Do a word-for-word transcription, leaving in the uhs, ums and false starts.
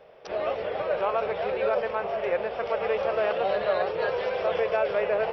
डलरको खेती गर्ने मान्छेले हेर्न सक्छ कतिपय छ ल हेर्नुहोस् सबै दाजुभाइ